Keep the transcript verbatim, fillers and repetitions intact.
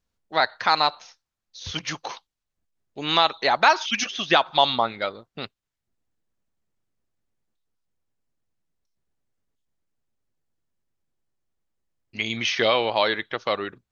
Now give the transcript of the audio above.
Bak kanat, sucuk. Bunlar ya ben sucuksuz yapmam mangalı. Hı. Neymiş ya o? Hayır ilk defa duydum.